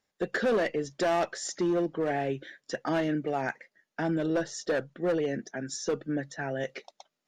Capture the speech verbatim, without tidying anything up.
The colour is dark steel grey to iron black, and the lustre brilliant and submetallic.